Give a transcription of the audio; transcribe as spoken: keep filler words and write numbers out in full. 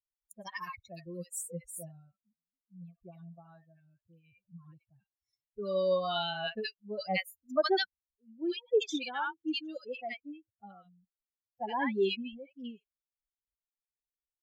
ただ actor who is is ये प्यार बार के मालिक था तो वो मतलब वो ही श्री राम की जो एक ऐसी कला ये भी है कि